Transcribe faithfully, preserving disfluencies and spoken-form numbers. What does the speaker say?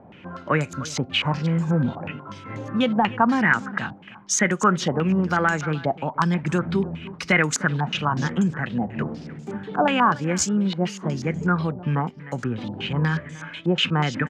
o jakýsi černý humor. Jedna kamarádka se dokonce domnívala, že jde o anekdotu, kterou jsem našla na internetu. Ale já věřím, že se jednoho dne objeví žena, jež mé